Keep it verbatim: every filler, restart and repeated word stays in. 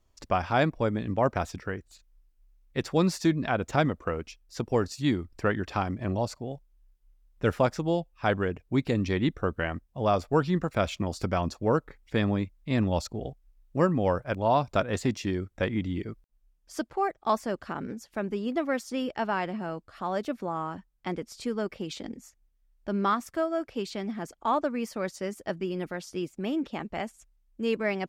by high employment and bar passage rates. Its one student at a time approach supports you throughout your time in law school. Their flexible, hybrid, weekend J D program allows working professionals to balance work, family, and law school. Learn more at law dot s h u dot e d u. Support also comes from the University of Idaho College of Law and its two locations. The Moscow location has all the resources of the university's main campus, neighboring a